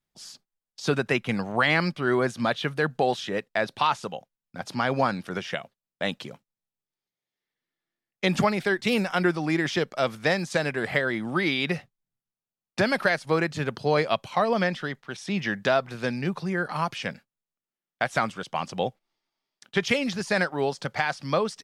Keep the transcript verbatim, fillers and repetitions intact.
so that they can ram through as much of their bullshit as possible. That's my one for the show. Thank you. In twenty thirteen, under the leadership of then-Senator Harry Reid, Democrats voted to deploy a parliamentary procedure dubbed the nuclear option. That sounds responsible. To change the Senate rules to pass most